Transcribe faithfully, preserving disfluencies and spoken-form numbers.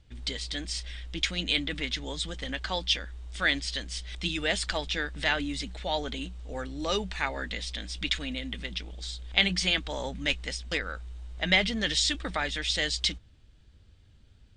distance between individuals within a culture. For instance, the U S culture values equality or low power distance between individuals. An example will make this clearer. Imagine that a supervisor says to